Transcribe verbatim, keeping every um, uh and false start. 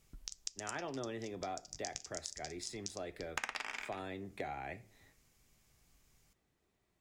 Now, I don't know anything about Dak Prescott. He seems like a fine guy.